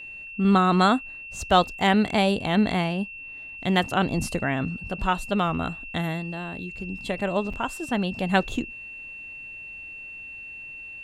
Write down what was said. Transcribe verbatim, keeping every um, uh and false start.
Mama, spelled M A M A, and that's on Instagram, the Pasta Mama. And uh, you can check out all the pastas I make and how cute